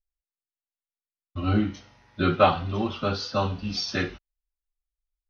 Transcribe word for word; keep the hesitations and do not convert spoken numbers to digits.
Rue de Barneau, soixante-dix-sept